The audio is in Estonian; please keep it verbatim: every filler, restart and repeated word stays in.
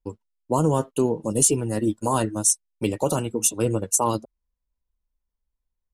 Vanuatu on esimene riik maailmas, mille kodanikuks on võimalik saada